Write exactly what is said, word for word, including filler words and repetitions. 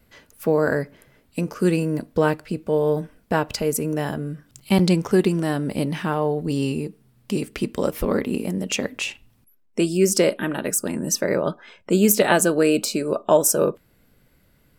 for including Black people, baptizing them, and including them in how we gave people authority in the church. They used it, I'm not explaining this very well, they used it as a way to also